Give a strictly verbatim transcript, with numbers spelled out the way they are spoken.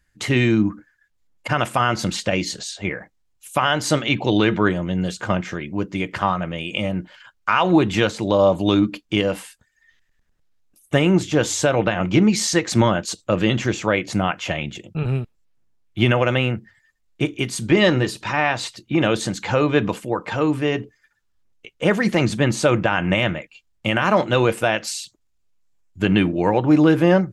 to kind of find some stasis here, find some equilibrium in this country with the economy. And I would just love, Luke, if things just settle down. Give me six months of interest rates not changing. Mm-hmm. You know what I mean? It, it's been this past, you know, since COVID, before COVID, everything's been so dynamic. And I don't know if that's the new world we live in,